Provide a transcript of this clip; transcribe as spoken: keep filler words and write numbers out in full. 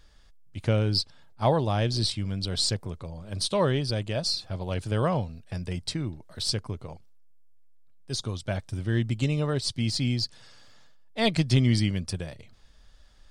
Because our lives as humans are cyclical, and stories, I guess, have a life of their own, and they too are cyclical. This goes back to the very beginning of our species and continues even today.